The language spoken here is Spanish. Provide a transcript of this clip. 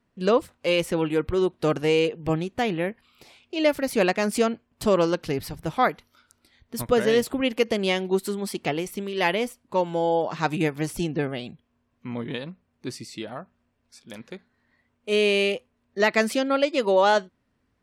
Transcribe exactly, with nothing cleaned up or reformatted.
Love eh, se volvió el productor de Bonnie Tyler y le ofreció la canción Total Eclipse of the Heart. Después okay. de descubrir que tenían gustos musicales similares como Have You Ever Seen the Rain? Muy bien, de C C R, excelente. Eh, la canción no le llegó a